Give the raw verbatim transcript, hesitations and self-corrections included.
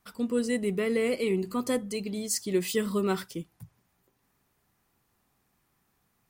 Il composait des ballets et une cantate d'église qui le firent remarquer.